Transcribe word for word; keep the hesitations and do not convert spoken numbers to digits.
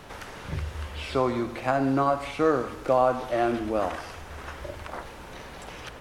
So you cannot serve God and wealth.